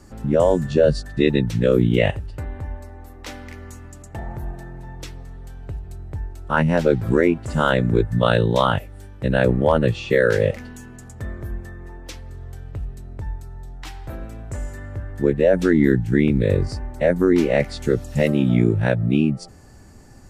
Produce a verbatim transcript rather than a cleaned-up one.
Y'all just didn't know yet. I have a great time with my life, and I wanna share it. Whatever your dream is, every extra penny you have needs